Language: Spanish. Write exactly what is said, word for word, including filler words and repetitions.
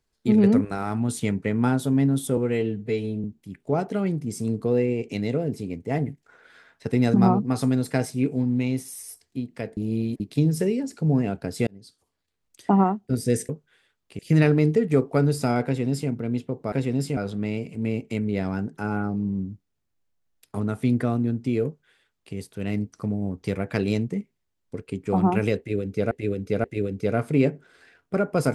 y Ujú. retornábamos siempre más o menos sobre el veinticuatro o veinticinco de enero del siguiente año. O sea, tenías ma- Ajá. más o menos casi un mes y casi quince días como de vacaciones. Ajá. Entonces, que generalmente yo cuando estaba de vacaciones, siempre mis papás vacaciones siempre me, me enviaban a, mm, a una finca donde un tío, que esto era en como tierra caliente, porque yo en Ajá. realidad vivo en tierra, vivo en tierra, vivo en tierra fría, para pasar